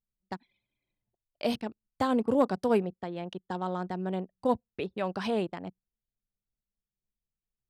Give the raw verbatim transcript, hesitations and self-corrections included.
Ehkä tämä on niinku ruokatoimittajienkin tavallaan tämmöinen koppi, jonka heitän, että